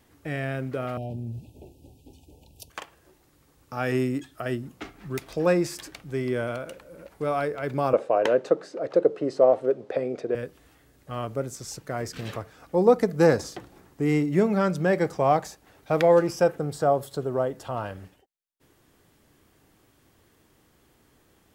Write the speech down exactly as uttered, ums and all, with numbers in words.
And um, I, I replaced the, uh, well, I, I modified it. I took, I took a piece off of it and painted it, uh, but it's a Skyscan clock. Well, look at this. The Junghans mega clocks have already set themselves to the right time.